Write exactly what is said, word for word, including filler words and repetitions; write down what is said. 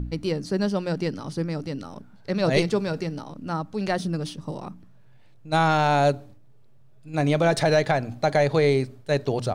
没电，所以那时候没有电脑，所以没有电脑，哎，没有电就没有电脑，那不应该是那个时候啊。那那你要不要猜猜看，大概会在多早？